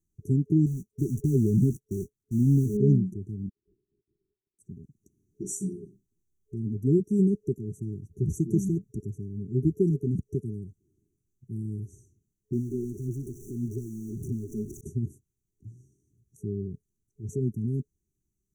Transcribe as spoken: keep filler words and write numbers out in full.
健康で痛いよねってみんな多いけど、ですね。なんか病気になってからさ、骨折したとかさ、動けなくなってから、えー、運動が大事だったんじゃないかなと思って、そう、遅いかな